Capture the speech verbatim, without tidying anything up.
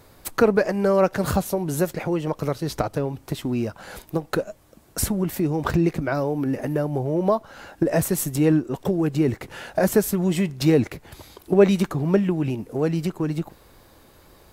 فكر بانه راه كان خاصهم بزاف د الحوايج ما قدرتيش تعطيهم حتى شويه، دونك سول فيهم، خليك معاهم، لانهم هما الاساس ديال القوه ديالك، اساس الوجود ديالك. والديك هما الاولين، والديك والديك